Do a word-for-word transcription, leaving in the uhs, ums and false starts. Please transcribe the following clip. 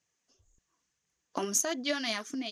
Omusajja ono yafuna